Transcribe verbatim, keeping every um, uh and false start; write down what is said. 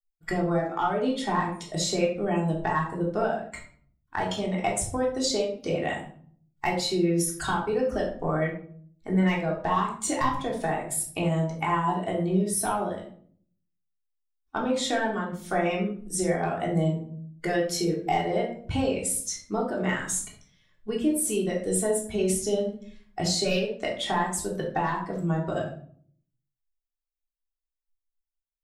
Okay, where I've already tracked a shape around the back of the book, I can export the shape data. I choose Copy to Clipboard, and then I go back to After Effects and add a new solid. I'll make sure I'm on frame zero and then go to Edit, Paste, Mocha Mask. We can see that this has pasted a shape that tracks with the back of my book.